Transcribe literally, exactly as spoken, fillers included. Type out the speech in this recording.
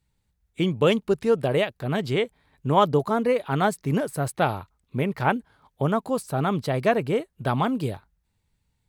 ᱤᱧ ᱵᱟᱹᱧ ᱯᱟᱹᱛᱭᱟᱹᱣ ᱫᱟᱲᱮᱭᱟᱜ ᱠᱟᱱᱟ ᱡᱮ ᱱᱚᱶᱟ ᱫᱳᱠᱟᱱ ᱨᱮ ᱟᱱᱟᱡ ᱛᱤᱱᱟᱹᱜ ᱥᱚᱥᱛᱟᱼᱟ ᱢᱮᱱᱠᱷᱟᱱ ᱚᱱᱟᱠᱚ ᱥᱟᱱᱟᱢ ᱡᱟᱭᱜᱟ ᱨᱮᱜᱮ ᱫᱟᱢᱟᱱ ᱜᱮᱭᱟ ᱾